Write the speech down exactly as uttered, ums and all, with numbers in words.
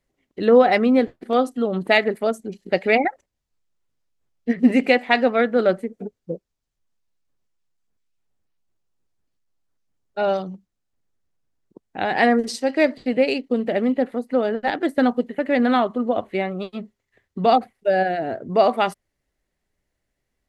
اللي هو امين الفصل ومساعد الفصل، فاكراها؟ دي كانت حاجه برضه لطيفه جدا. اه. انا مش فاكره ابتدائي كنت امينه الفصل ولا لا، بس انا كنت فاكره ان انا على طول بقف، يعني ايه، بقف آه، بقف على